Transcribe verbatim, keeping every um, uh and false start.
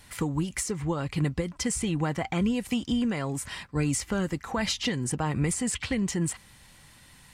for weeks of work in a bid to see whether any of the emails raise further questions about Missus Clinton's